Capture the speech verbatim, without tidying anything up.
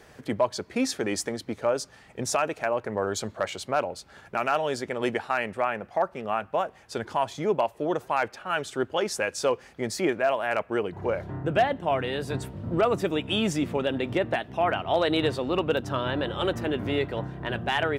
fifty bucks a piece for these things because inside the catalytic converter are some precious metals. Now, not only is it going to leave you high and dry in the parking lot, but it's going to cost you about four to five times to replace that. So you can see that that'll add up really quick. The bad part is it's relatively easy for them to get that part out. All they need is a little bit of time, an unattended vehicle, and a battery